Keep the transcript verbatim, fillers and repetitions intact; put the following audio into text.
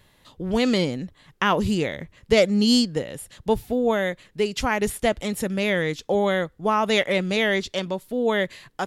women out here that need this before they try to step into marriage, or while they're in marriage and before a